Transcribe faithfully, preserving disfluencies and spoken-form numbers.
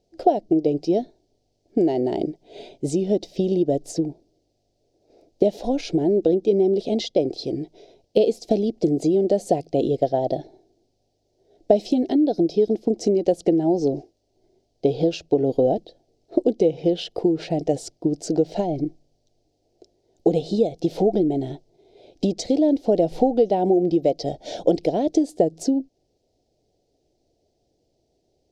Quaken, denkt ihr? Nein, nein, sie hört viel lieber zu. Der Froschmann bringt ihr nämlich ein Ständchen. Er ist verliebt in sie und das sagt er ihr gerade. Bei vielen anderen Tieren funktioniert das genauso. Der Hirschbulle röhrt und der Hirschkuh scheint das gut zu gefallen. Oder hier, die Vogelmänner. Die trillern vor der Vogeldame um die Wette und gratis dazu